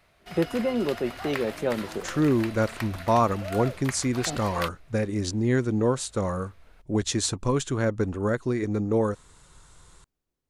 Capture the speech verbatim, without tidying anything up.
別言語と言っていいぐらい違うんですよ。True that from the bottom one can see the star that is near the North Star, which is supposed to have been directly in the north.